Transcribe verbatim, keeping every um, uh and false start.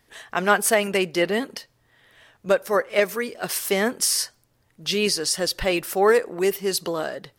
I'm not saying they didn't, but for every offense, Jesus has paid for it with his blood.